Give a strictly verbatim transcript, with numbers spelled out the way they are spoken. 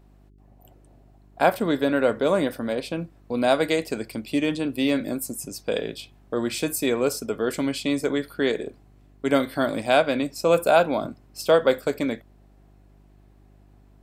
After we've entered our billing information, we'll navigate to the Compute Engine V M Instances page, where we should see a list of the virtual machines that we've created. We don't currently have any, so let's add one. Start by clicking the